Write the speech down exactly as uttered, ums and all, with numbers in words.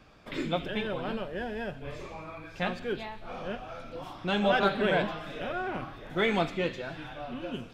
Love the pink yeah, one. Why not? Yeah, yeah. Can? Sounds good. Yeah. yeah. No more black and red. Ah. Green one's good, yeah? Mm.